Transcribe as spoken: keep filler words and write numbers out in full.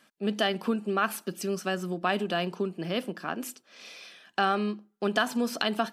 mit deinen Kunden machst, beziehungsweise wobei du deinen Kunden helfen kannst. Ähm, und das muss einfach